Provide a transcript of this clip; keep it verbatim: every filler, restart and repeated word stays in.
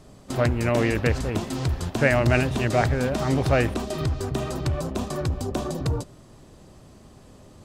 Point, you know, you're basically putting on minutes and you're back at the Ambleside.